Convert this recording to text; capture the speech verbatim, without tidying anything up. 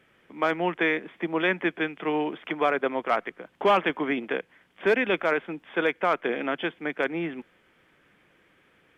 mai multe stimulente pentru schimbare democratică. Cu alte cuvinte, țările care sunt selectate în acest mecanism